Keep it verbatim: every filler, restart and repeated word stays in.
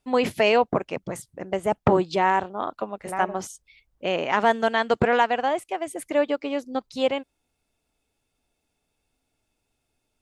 muy feo porque pues en vez de apoyar, ¿no? Como que Claro. estamos eh, abandonando, pero la verdad es que a veces creo yo que ellos no quieren